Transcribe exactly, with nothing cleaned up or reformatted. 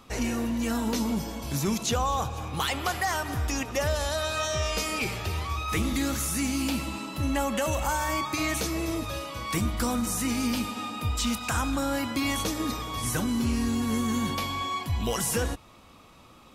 Yêu nhau dù cho mãi mất em từ đây, tình được gì nào đâu ai biết, tình còn gì chỉ ta mới biết, giống như một giấc